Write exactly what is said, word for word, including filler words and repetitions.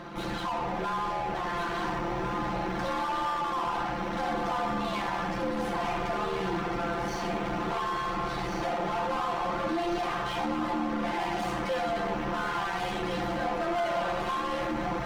ของเรานะก็เริ่มต้นเนี่ยคือใส่เกาหลีใช่ป่ะแต่ว่าเราไม่อยากให้มันแมสเกินไปเราก็เลยว่า